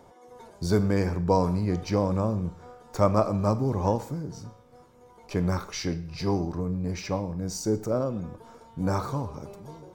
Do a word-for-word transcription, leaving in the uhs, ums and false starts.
ز مهربانی جانان طمع مبر حافظ، که نقش جور و نشان ستم نخواهد بود.